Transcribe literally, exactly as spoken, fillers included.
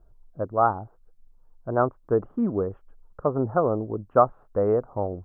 at last, announced that he wished Cousin Helen would just stay at home.